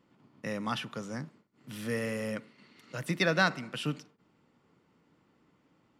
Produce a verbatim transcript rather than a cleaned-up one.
משהו כזה, ורציתי לדעת אם פשוט